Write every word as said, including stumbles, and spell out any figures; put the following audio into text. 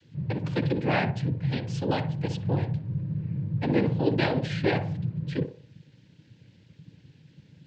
and click and drag to select this point, and then hold down Shift to